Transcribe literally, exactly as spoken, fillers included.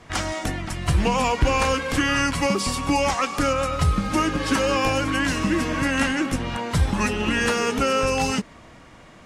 ما باجي بس وعده مجاني كل انا